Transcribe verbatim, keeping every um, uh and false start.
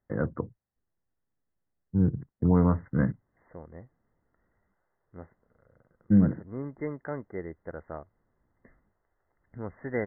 だと、うん、思いますね。そうね。まあ、うん、まあ、人間関係で言ったらさ、もうすで